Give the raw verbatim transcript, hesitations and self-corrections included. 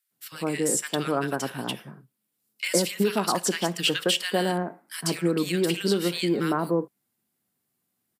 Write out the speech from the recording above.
Folge ist Santo Ambarataraja. Er ist vielfach ausgezeichneter Schriftsteller, hat Theologie und Philosophie in Marburg